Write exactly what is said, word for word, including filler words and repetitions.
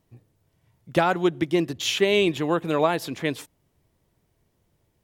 God would begin to change and work in their lives and transform.